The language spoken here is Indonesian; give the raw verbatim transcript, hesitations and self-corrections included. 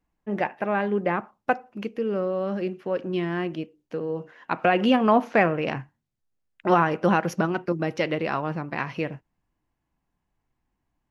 Nggak terlalu dapet gitu loh infonya gitu. Apalagi yang novel ya. Wah, itu harus banget tuh baca dari awal sampai akhir.